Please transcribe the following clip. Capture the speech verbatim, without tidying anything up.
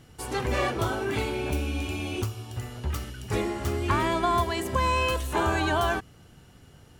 The memory. I'll always wait for your